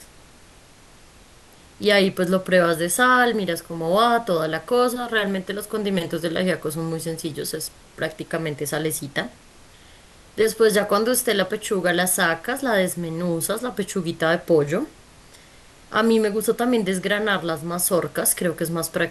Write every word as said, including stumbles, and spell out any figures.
Y ahí pues lo pruebas de sal, miras cómo va, toda la cosa. Realmente los condimentos del ajiaco son muy sencillos, es prácticamente salecita. Después ya cuando esté la pechuga la sacas, la desmenuzas, la pechuguita de pollo. A mí me gusta también desgranar las mazorcas, creo que es más práctico